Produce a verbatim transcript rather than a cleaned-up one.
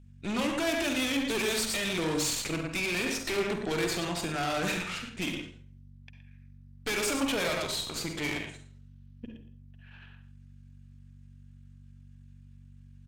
Nunca he tenido interés en los reptiles, creo que por eso no sé nada de los reptiles. Pero sé mucho de gatos, así que...